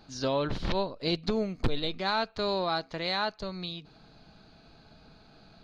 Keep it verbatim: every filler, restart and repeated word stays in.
Zolfo è dunque legato a tre atomi